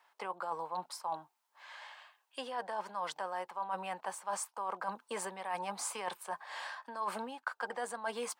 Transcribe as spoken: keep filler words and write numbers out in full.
трехголовым псом. Я давно ждала этого момента с восторгом и замиранием сердца, но в миг, когда за моей спиной